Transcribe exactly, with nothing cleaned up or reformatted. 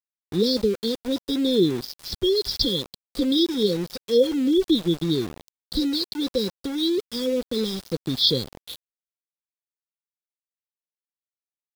Leather Up with the news, sports talk, comedians, or movie review. Connect with a three-hour philosophy show.